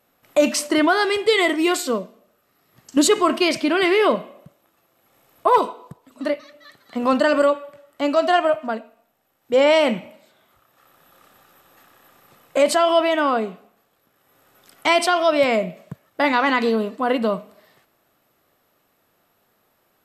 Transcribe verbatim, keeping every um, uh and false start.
extremadamente nervioso. No sé por qué, es que no le veo. ¡Oh! Encontré. Encontré al bro. Encontré al bro. Vale. Bien. He hecho algo bien hoy. He hecho algo bien. Venga, ven aquí, guarrito.